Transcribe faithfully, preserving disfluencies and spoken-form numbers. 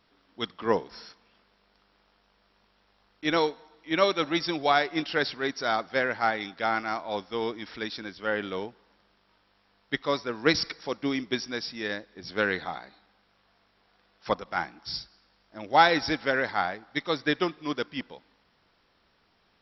with growth. You know, you know the reason why interest rates are very high in Ghana, although inflation is very low? Because the risk for doing business here is very high for the banks. And why is it very high? Because they don't know the people.